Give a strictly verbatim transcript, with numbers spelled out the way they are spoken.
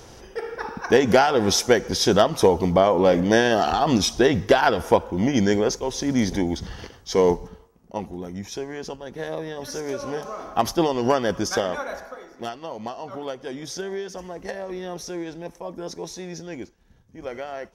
They gotta respect the shit I'm talking about. Like, man, I'm just, they gotta fuck with me, nigga. Let's go see these dudes. So, uncle, like, you serious? I'm like, hell yeah, I'm serious, man. I'm still on the run at this time. I know that's crazy. I know. My uncle like, yo, you serious? I'm like, hell yeah, I'm serious, man. Fuck that, let's go see these niggas. He like, all right.